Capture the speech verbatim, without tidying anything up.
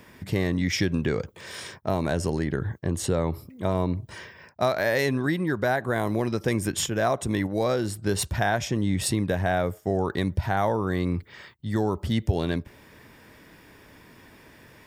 you can, you shouldn't do it um, as a leader. And so, um, uh, in reading your background, one of the things that stood out to me was this passion you seem to have for empowering your people and